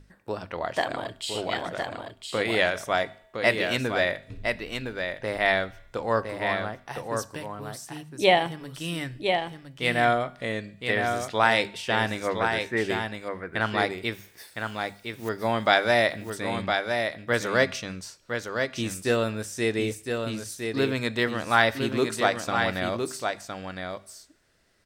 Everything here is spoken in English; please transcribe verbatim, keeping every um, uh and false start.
We'll have to watch that, that much. One. We'll yeah, watch that, that much. But we'll yeah, it's like but at yeah, the end of like, that. At the end of that, they have the Oracle going like the Oracle going like yeah him again. Yeah. Him again. You know, and you there's know, this light shining over light the city. Shining over the and I'm city. like if and I'm like if we're going by that and we're going by that and resurrections, resurrections. He's still in the city. He's still in the city, living a different life. He looks like someone else. He looks like someone else.